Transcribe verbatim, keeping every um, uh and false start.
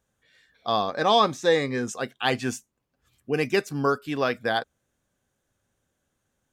Uh, and all I'm saying is, like, I just, when it gets murky like that,